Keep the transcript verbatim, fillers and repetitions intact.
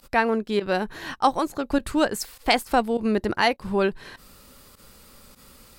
gang und gäbe. Auch unsere Kultur ist fest verwoben mit dem Alkohol.